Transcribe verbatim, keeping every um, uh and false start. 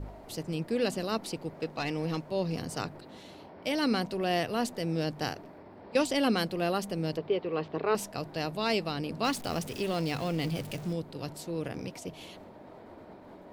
niin kyllä se lapsikuppi painuu ihan pohjan saakka. Elämään tulee lasten myötä, jos elämään tulee lasten myötä tietynlaista raskautta ja vaivaa, niin vastaavasti ilon ja onnen hetket muuttuvat suuremmiksi.